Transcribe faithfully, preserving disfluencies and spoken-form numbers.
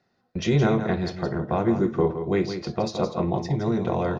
Gino and his partner Bobby Lupo wait to bust up a multi-million dollar